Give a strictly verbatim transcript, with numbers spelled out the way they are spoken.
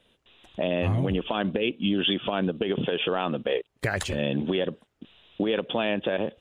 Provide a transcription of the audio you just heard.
And oh. when you find bait, you usually find the bigger fish around the bait. Gotcha. And we had a we had a plan to